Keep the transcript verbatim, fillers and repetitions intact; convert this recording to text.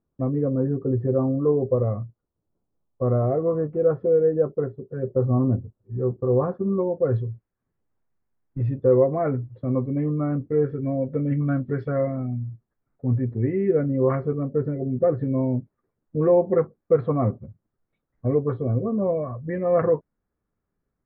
Una amiga me dijo que le hiciera un logo para, para algo que quiera hacer ella perso- eh, personalmente. Y yo, pero vas a hacer un logo para eso. Y si te va mal, o sea, no tenéis una empresa, no tenéis una empresa constituida, ni vas a hacer una empresa como tal, sino un logo pre- personal, pues, algo personal. Bueno, vino a Roca.